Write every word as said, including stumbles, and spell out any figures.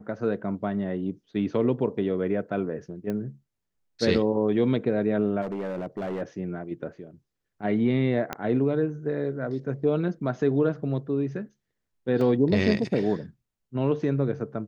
casa de campaña y, y solo porque llovería tal vez, ¿me entiendes? Pero sí. yo me quedaría a la orilla de la playa sin habitación. Ahí eh, hay lugares de habitaciones más seguras, como tú dices, pero yo me eh, siento seguro. No lo siento que sea tan